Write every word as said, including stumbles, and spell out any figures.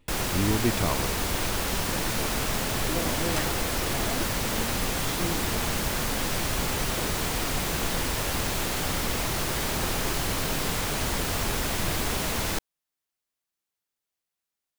He will be taller.